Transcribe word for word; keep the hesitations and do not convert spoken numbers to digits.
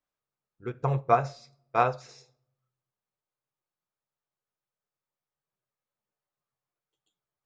Le temps passe, passe.